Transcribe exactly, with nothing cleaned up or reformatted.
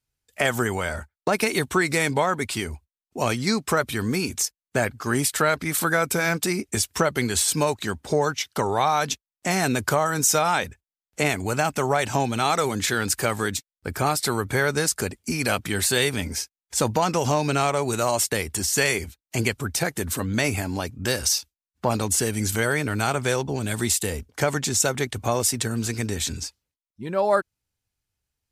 everywhere, like at your pregame barbecue. While you prep your meats, that grease trap you forgot to empty is prepping to smoke your porch, garage, and the car inside. And without the right home and auto insurance coverage, the cost to repair this could eat up your savings. So bundle home and auto with Allstate to save and get protected from mayhem like this. Bundled savings vary and are not available in every state. Coverage is subject to policy terms and conditions. You know our